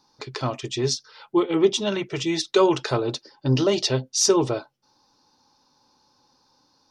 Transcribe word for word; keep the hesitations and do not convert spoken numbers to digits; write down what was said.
cartridges were originally produced gold-colored and later silver.